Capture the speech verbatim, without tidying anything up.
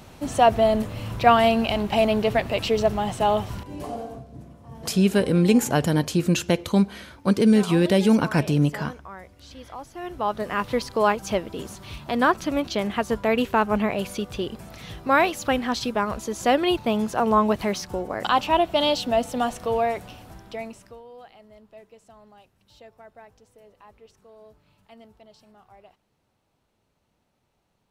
So I've been drawing and painting different pictures of myself. Tiefe im linksalternativen Spektrum und im Milieu der Jungakademiker. She's also involved in after-school activities, and not to mention has a thirty-five on her A C T. Mara explained how she balances so many things along with her schoolwork. I try to finish most of my schoolwork during school and then focus on like show choir practices after school and then finishing my art at